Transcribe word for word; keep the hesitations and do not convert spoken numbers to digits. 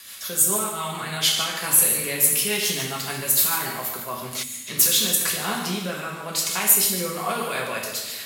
Tresorraum einer Sparkasse in Gelsenkirchen in Nordrhein-Westfalen aufgebrochen. Inzwischen ist klar, Diebe haben rund dreißig Millionen Euro erbeutet.